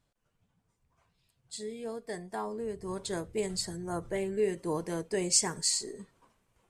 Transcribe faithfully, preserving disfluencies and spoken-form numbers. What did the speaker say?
只有等到掠夺者变成了被掠夺的对象时